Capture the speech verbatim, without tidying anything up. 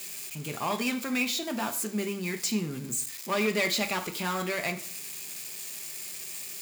and get all the information about submitting your tunes. While you're there, check out the calendar and